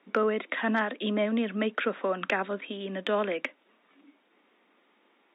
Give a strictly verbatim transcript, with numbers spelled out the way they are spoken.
bywyd cynnar i mewn i'r meicroffon gafodd hi i Nadolig.